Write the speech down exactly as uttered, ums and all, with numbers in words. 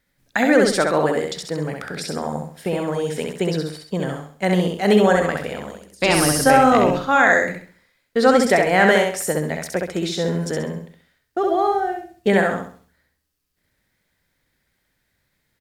I really struggle with it just in my personal family thing, things with, you know, any anyone in my family. It's Family's so a big thing. Hard. There's all these dynamics and expectations and, but why? You know.